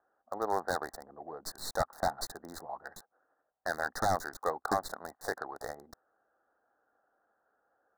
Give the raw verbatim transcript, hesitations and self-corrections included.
A little of everything in the woods is stuck fast to these loggers, and their trousers grow constantly thicker with age.